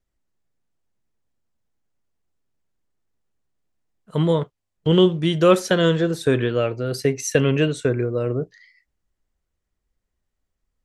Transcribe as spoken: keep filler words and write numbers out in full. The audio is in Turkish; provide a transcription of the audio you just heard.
Ama bunu bir dört sene önce de söylüyorlardı. Sekiz sene önce de söylüyorlardı.